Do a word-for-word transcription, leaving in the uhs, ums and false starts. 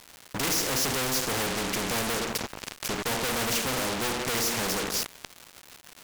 These accidents could have been prevented through proper management of workplace hazards.